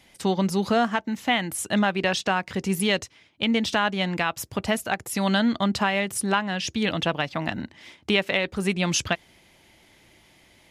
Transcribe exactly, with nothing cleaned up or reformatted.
Investorensuche hatten Fans immer wieder stark kritisiert. In den Stadien gab es Protestaktionen und teils lange Spielunterbrechungen. D F L-Präsidiumssprecher